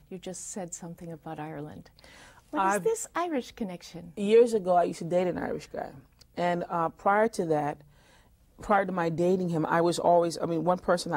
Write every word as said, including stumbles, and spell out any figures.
You just said something about Ireland. What I've, is this Irish connection? Years ago, I used to date an Irish guy. And uh, prior to that, prior to my dating him, I was always, I mean, one person